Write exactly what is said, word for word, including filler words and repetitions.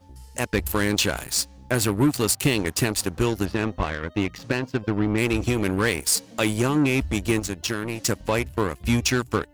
Epic franchise. As a ruthless king attempts to build his empire at the expense of the remaining human race, a young ape begins a journey to fight for a future for